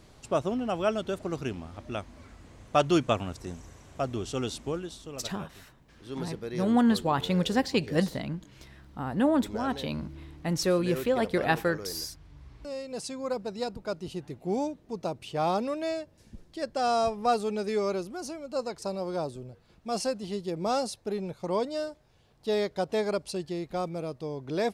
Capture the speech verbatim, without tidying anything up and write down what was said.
Προσπαθούν να βγάλουν το εύκολο χρήμα. Απλά. Παντού υπάρχουν αυτοί. Παντού, σε όλες τις πόλεις, σε όλα τα κράτη. Like, no one is watching, which is actually a good thing. Uh, no one's watching, and so you feel like your efforts. Είναι σίγουρα παιδιά του κατηχητικού που τα πιάνουνε και τα βάζουν δύο ώρες μέσα και μετά τα ξαναβγάζουν. Μας έτυχε και εμάς πριν χρόνια και κατέγραψε και η κάμερα το γκλέφτη.